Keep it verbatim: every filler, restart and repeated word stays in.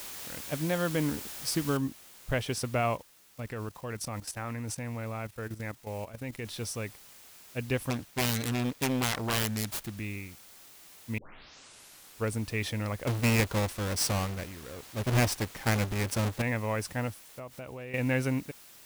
I've never been super precious about like a recorded song sounding the same way live, for example. I think it's just like a different thing, and in, in that way needs to be me presentation or like a vehicle for a song that you wrote. Like it has to kind of be its own thing. I've always kind of felt that way. And there's an